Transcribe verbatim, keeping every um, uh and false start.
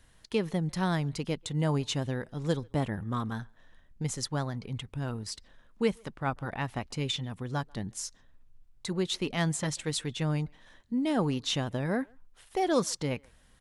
Give them time to get to know each other a little better, Mama, Missus Welland interposed, with the proper affectation of reluctance. To which the ancestress rejoined, Know each other? Fiddlestick!